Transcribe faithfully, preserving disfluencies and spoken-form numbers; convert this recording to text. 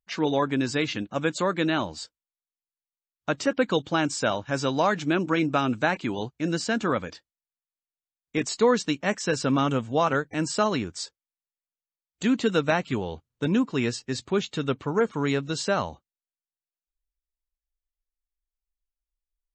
structural organization of its organelles. A typical plant cell has a large membrane-bound vacuole in the center of it. It stores the excess amount of water and solutes. Due to the vacuole, the nucleus is pushed to the periphery of the cell.